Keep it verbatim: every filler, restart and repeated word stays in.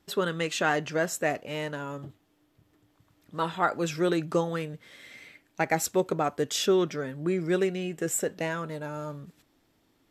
just want to make sure I address that. And um, my heart was really going, like I spoke about the children. We really need to sit down and um,